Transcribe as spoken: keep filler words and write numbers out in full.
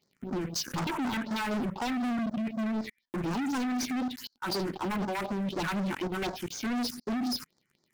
Speichermaterialien im Pollenblumen und langsamig mit, also mit anderen Worten, wir haben hier ein relativ schönes und